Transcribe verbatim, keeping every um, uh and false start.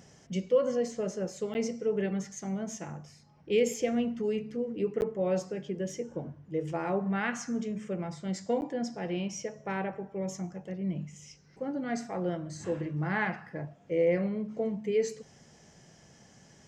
de todas as suas ações e programas que são lançados. Esse é o intuito e o propósito aqui da SECOM, levar o máximo de informações com transparência para a população catarinense. Quando nós falamos sobre marca, é um contexto